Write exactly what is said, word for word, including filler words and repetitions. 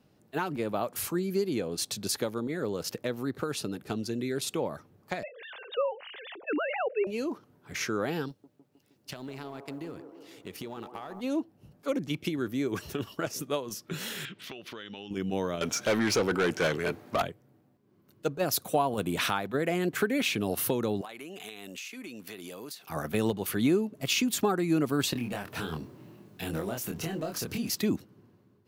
And I'll give out free videos to discover mirrorless to every person that comes into your store. Okay. You? I sure am. Tell me how I can do it. If you want to argue, go to D P Review with the rest of those full-frame only morons. Have yourself a great time, man. Bye. The best quality hybrid and traditional photo lighting and shooting videos are available for you at shoot smarter university dot com. And they're less than ten bucks a piece, too.